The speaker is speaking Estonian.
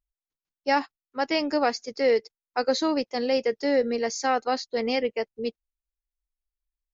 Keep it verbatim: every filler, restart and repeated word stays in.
Jah, ma teen kõvasti tööd, aga soovitan leida töö, millest saad vastu energiat mit...